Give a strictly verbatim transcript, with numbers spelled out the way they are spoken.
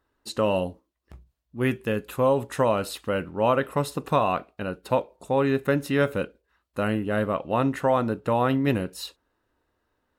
style, with their twelve tries spread right across the park and a top quality defensive effort. They only gave up one try in the dying minutes.